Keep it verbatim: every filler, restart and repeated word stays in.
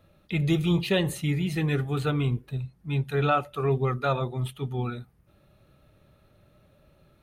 E De Vincenzi rise nervosamente, mentre l'altro lo guardava con stupore.